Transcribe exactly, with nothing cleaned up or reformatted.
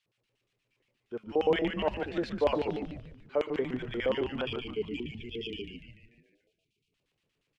The boy offered his bottle, hoping that the old man would.